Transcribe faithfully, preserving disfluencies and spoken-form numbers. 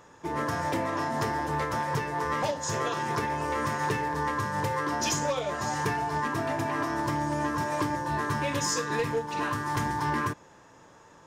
Holds nothing. Just words. Innocent little cat.